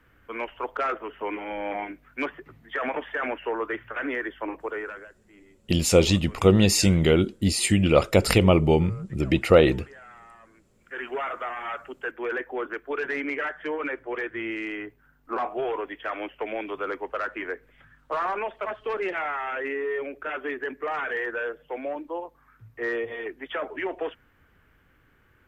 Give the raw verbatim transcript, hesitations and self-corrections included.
Nel nostro caso sono, diciamo, non siamo solo dei stranieri, sono pure i ragazzi. Il s'agit du premier single issu de leur quatrième album, The Betrayed. Riguarda tutte e due le cose, pure di immigrazione, pure di lavoro, diciamo, in sto mondo delle cooperative. La nostra storia è un caso esemplare di questo mondo, e, diciamo, io posso